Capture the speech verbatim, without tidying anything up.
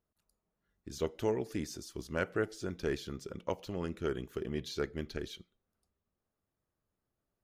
His doctoral thesis was Map Representations and Optimal Encoding for Image Segmentation.